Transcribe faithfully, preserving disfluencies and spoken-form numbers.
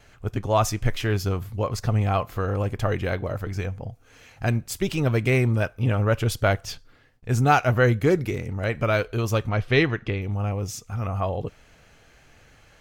with the glossy pictures of what was coming out for like Atari Jaguar, for example. And speaking of a game that, you know, in retrospect is not a very good game, right? But I, it was like my favorite game when I was, I don't know how old.